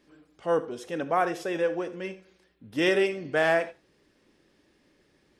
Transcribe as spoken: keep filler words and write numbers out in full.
purpose. Can the body say that with me? Getting back